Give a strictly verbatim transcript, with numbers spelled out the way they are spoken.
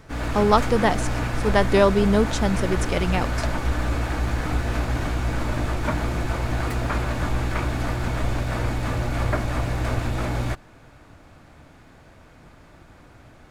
I'll lock the desk so that there'll be no chance of its getting out.